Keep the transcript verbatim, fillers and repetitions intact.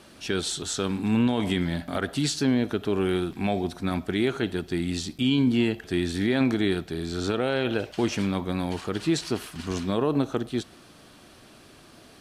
Сейчас со многими артистами, которые могут к нам приехать, это из Индии, это из Венгрии, это из Израиля. Очень много новых артистов, международных артистов.